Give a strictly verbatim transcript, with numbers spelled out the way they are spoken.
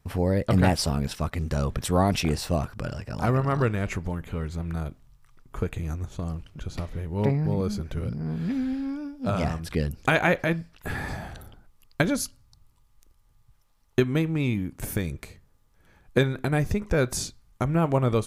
for it, okay. and that song is fucking dope. It's raunchy as fuck, but like I, like I remember Natural Born Killers. I'm not clicking on the song just off it. We'll we'll listen to it. Um, yeah, it's good. I, I I I just it made me think, and and I think that's I'm not one of those